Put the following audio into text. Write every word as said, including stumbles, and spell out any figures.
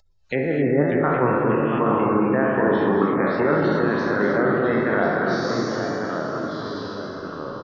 Ell és una continuïtat de les publicacions dels territoris literals.